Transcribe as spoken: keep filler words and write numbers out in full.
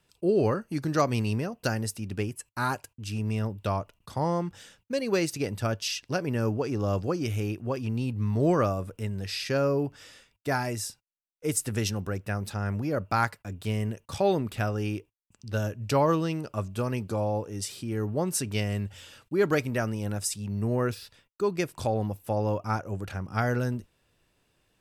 Or you can drop me an email, dynastydebates at gmail dot com. Many ways to get in touch. Let me know what you love, what you hate, what you need more of in the show. Guys, it's divisional breakdown time. We are back again. Colm Kelly, the darling of Donegal, is here once again. We are breaking down the N F C North. Go give Colm a follow at Overtime Ireland.